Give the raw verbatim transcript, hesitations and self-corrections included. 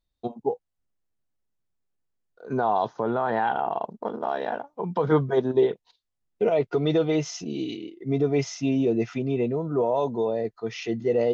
un po'. No, Follonia no, Follonia no, un po' più belli. Però ecco, mi dovessi, mi dovessi io definire in un luogo, ecco, sceglierei